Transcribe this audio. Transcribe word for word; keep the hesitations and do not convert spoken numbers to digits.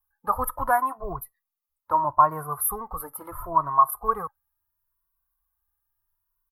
Да хоть куда-нибудь. Тома полезла в сумку за телефоном, а вскоре